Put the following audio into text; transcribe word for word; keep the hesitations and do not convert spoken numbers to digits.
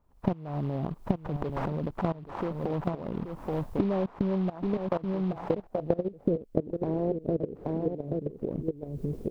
Come now, now, come now, now, with the power of the force, you know, seeing my, you know, seeing my, it's a very good, and all other, all other,